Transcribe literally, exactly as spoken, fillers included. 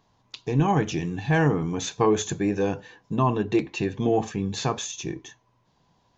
In origin, heroin was supposed to be the non-addictive morphine substitute.